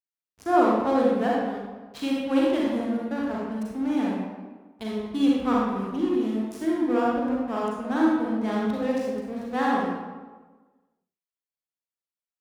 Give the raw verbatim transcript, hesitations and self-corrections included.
So Elizabeth, she acquainted him with her husband's command, and he, upon obedience, soon brought them across the mountain down to their sister's valley.